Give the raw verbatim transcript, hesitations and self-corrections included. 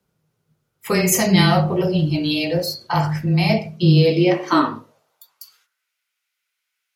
Fue diseñado por los ingenieros Ahmed y Elia Ham.